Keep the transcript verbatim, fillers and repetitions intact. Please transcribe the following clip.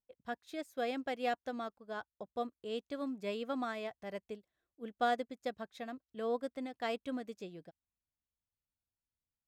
ഭക്ഷ്യ സ്വയം പര്യാപ്തമാക്കുക ഒപ്പം ഏറ്റവും ജൈവമായ തരത്തിൽ ഉൽപ്പാദിപ്പിച്ച ഭക്ഷണം ലോകത്തിന് കയറ്റുമതി ചെയ്യുക.